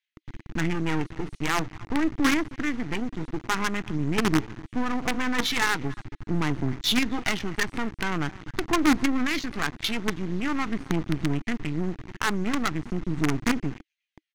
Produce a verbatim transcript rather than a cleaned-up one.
Na reunião especial, oito ex-presidentes do Parlamento Mineiro foram homenageados. O mais antigo é José Santana, que conduziu o Legislativo de mil novecentos e oitenta e um a mil novecentos e oitenta e três.